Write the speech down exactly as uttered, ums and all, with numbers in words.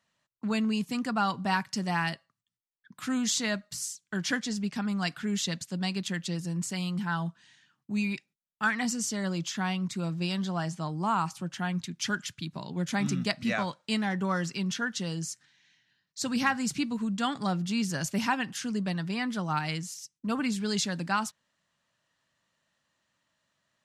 when we think about back to that cruise ships or churches becoming like cruise ships, the mega churches, and saying how we aren't necessarily trying to evangelize the lost. We're trying to church people. We're trying mm, to get people yeah. in our doors in churches. So we have these people who don't love Jesus. They haven't truly been evangelized. Nobody's really shared the gospel.